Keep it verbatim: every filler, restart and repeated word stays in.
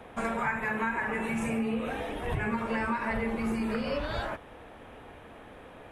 Tokoh agama hadir di sini, lama-lama hadir di sini.